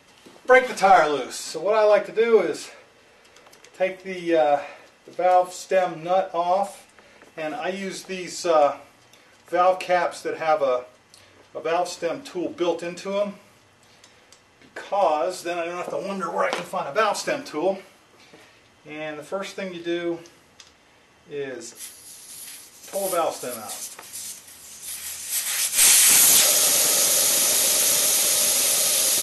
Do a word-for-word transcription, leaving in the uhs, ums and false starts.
break the tire loose. So what I like to do is take the, uh, the valve stem nut off, and I use these uh, valve caps that have a, a valve stem tool built into them, because then I don't have to wonder where I can find a valve stem tool. And the first thing you do is pull the valve stem out.